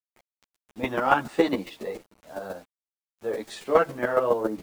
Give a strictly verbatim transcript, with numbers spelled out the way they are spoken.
I mean, they're unfinished. They, uh, they're extraordinarily